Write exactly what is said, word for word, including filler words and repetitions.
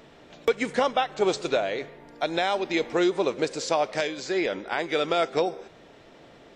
But you've come back to us today, and now with the approval of Mr Sarkozy and Angela Merkel,